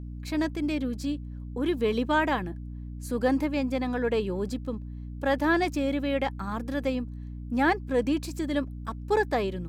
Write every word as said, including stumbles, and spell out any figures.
ഭക്ഷണത്തിൻറെ രുചി ഒരു വെളിപാടാണ്; സുഗന്ധവ്യഞ്ജനങ്ങളുടെ യോജിപ്പും പ്രധാന ചേരുവയുടെ ആർദ്രതയും ഞാൻ പ്രതീക്ഷിച്ചതിലും അപ്പുറത്തായിരുന്നു.